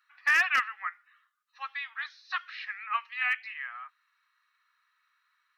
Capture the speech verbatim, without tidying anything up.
Prepare everyone for the reception of the idea.